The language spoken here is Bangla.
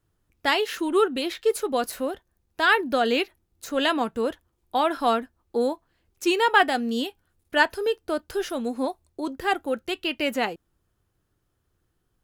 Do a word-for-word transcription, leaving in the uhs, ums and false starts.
তাই শুরুর বেশ কিছু বছর তাঁর দলের ছোলা মটর, অড়হর ও চীনাবাদাম নিয়ে প্রাথমিক তথ্যসমূহ উদ্ধার করতে কেটে যায়।